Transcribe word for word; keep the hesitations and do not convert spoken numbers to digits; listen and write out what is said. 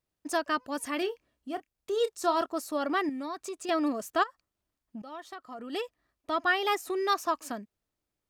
मञ्चका पछाडि यति चर्को स्वरमा नचिच्याउनुहोस् त। दर्शकहरूले तपाईँलाई सुन्न सक्छन्।